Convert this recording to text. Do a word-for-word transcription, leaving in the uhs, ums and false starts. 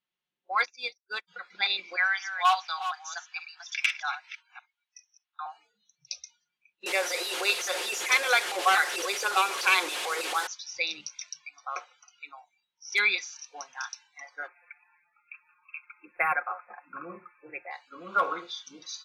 Morsi is good for playing Where is Waldo when something must be done. He does it, he waits, a, he's kind of like Mubarak, he waits a long time before he wants to say anything about, you know, serious going on. And it's he's bad about that, mm-hmm. really bad. Remember which, which